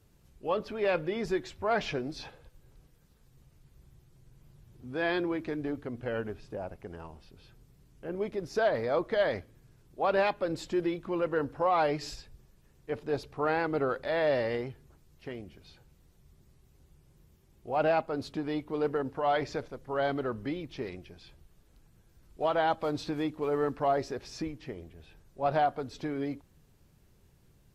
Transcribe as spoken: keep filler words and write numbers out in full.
Once we have these expressions, then we can do comparative static analysis. And we can say, okay, what happens to the equilibrium price if this parameter A changes? What happens to the equilibrium price if the parameter B changes? What happens to the equilibrium price if C changes? What happens to the